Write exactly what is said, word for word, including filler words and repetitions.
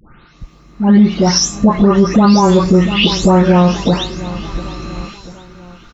Алиса, я тоже сломал выключить, пожалуйста.